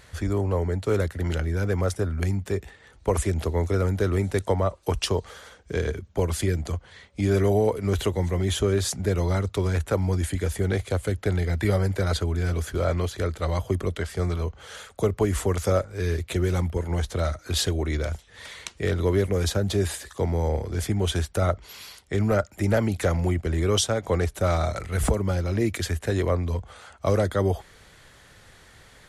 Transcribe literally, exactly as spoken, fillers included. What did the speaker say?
ha sido un aumento de la criminalidad de más del veinte por ciento, concretamente el veinte coma ocho por ciento. Y de luego nuestro compromiso es derogar todas estas modificaciones que afecten negativamente a la seguridad de los ciudadanos y al trabajo y protección de los cuerpos y fuerzas eh, que velan por nuestra seguridad. El gobierno de Sánchez, como decimos, está en una dinámica muy peligrosa con esta reforma de la ley que se está llevando ahora a cabo